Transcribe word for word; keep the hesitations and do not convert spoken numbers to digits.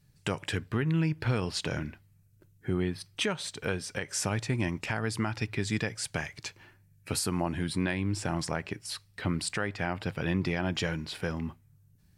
Doctor Brinley Pearlstone, who is just as exciting and charismatic as you'd expect for someone whose name sounds like it's come straight out of an Indiana Jones film.